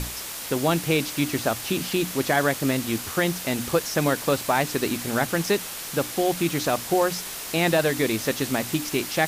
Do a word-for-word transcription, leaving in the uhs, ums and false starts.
the one-page Future Self cheat sheet, which I recommend you print and put somewhere close by so that you can reference it, the full Future Self course, and other goodies such as my Peak State checklist,